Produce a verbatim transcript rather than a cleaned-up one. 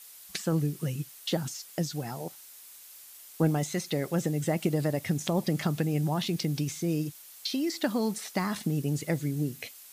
absolutely just as well. When my sister was an executive at a consulting company in Washington, D C, she used to hold staff meetings every week.